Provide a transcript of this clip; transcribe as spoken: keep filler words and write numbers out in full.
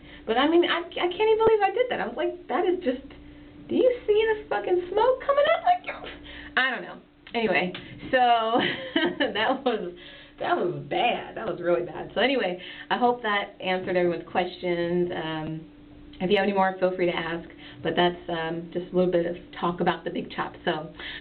But I mean, I, I can't even believe I did that. I was like, that is just, do you see this fucking smoke coming up? Like, I don't know. Anyway, so that was that was bad. That was really bad. So anyway, I hope that answered everyone's questions. Um, if you have any more, feel free to ask. But that's um, just a little bit of talk about the Big Chop. So